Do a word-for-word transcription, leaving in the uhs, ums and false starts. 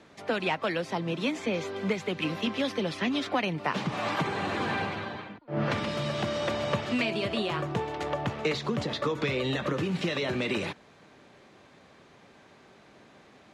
Historia con los almerienses desde principios de los años cuarenta. Mediodía. Escuchas COPE en la provincia de Almería.